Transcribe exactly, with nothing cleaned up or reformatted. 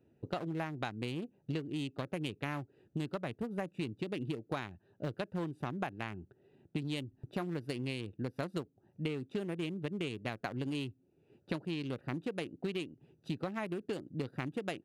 Ở các ông lang bà mế, lương y có tay nghề cao, người có bài thuốc gia truyền chữa bệnh hiệu quả ở các thôn xóm bản làng. Tuy nhiên, trong luật dạy nghề, luật giáo dục đều chưa nói đến vấn đề đào tạo lương y. Trong khi luật khám chữa bệnh quy định chỉ có hai đối tượng được khám chữa bệnh